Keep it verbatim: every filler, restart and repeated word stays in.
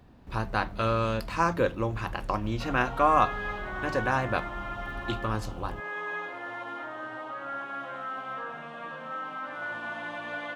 ผ่าตัดเอ่อถ้าเกิดลงผ่าตัดตอนนี้ใช่ไหมก็น่าจะได้แบบอีกประมาณสองวัน